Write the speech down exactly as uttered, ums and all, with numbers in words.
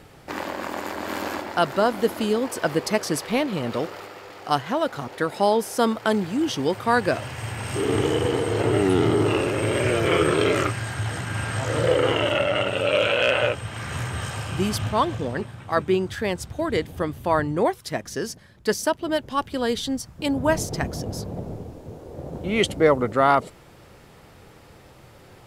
Above the fields of the Texas Panhandle, a helicopter hauls some unusual cargo. These pronghorn are being transported from far north Texas to supplement populations in West Texas. You used to be able to drive